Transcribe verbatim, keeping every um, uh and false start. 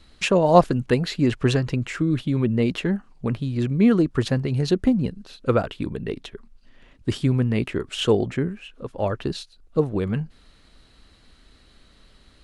Shaw often thinks he is presenting true human nature when he is merely presenting his opinions about human nature, the human nature of soldiers, of artists, of women.